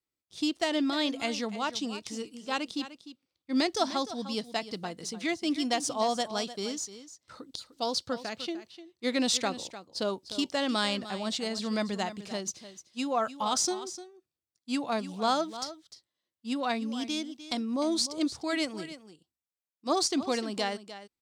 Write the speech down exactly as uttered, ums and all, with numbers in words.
Keep that in mind as you're watching it, because you got to keep, your mental health will be affected by this. If you're thinking that's all that life is, per, false perfection, you're going to struggle. So keep that in mind. I want you guys to remember that, because you are awesome, you are loved, you are needed, and most importantly, most importantly, guys,